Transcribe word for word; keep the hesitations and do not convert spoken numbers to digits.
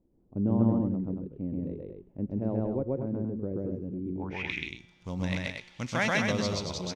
a non-incumbent candidate, and tell what kind of president he or she will make. When Franklin Roosevelt was